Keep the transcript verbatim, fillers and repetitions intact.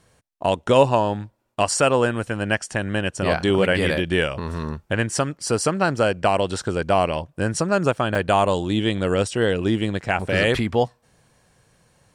I'll go home. I'll settle in within the next ten minutes and yeah, I'll do what I, I need it. to do. Mm-hmm. And then some, so sometimes I dawdle just because I dawdle. Then sometimes I find I dawdle leaving the roastery or leaving the cafe. Well, people?